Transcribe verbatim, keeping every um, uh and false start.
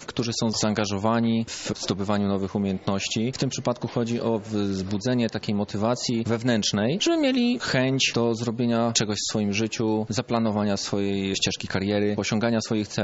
którzy są zaangażowani w zdobywaniu nowych umiejętności. W tym przypadku chodzi o wzbudzenie takiej motywacji wewnętrznej, żeby mieli chęć do zrobienia czegoś w swoim życiu, zaplanowania swojej ścieżki kariery, osiągania swoich celów.